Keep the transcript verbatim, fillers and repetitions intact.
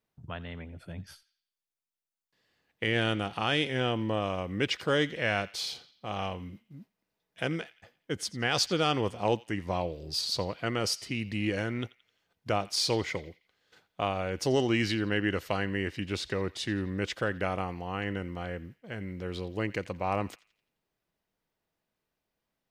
my naming of things. And I am uh, Mitch Craig at um, M. It's Mastodon without the vowels, so M S T D N dot social. Uh, it's a little easier maybe to find me if you just go to mitch craig dot online, and my and there's a link at the bottom